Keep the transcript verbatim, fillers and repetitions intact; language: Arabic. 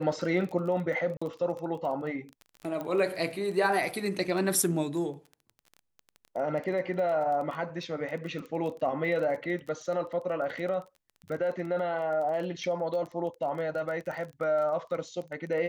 المصريين كلهم بيحبوا يفطروا فول وطعميه. انا بقول لك اكيد، يعني اكيد انت كمان نفس الموضوع. انا كده كده محدش ما بيحبش الفول والطعميه ده اكيد، بس انا الفتره الاخيره بدات ان انا اقلل شويه موضوع الفول والطعميه ده، بقيت احب افطر الصبح كده ايه